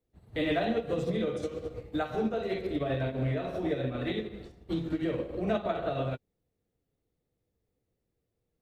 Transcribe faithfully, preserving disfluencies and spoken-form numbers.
En el año dos mil ocho, la Junta Directiva de la Comunidad Judía de Madrid incluyó un apartado de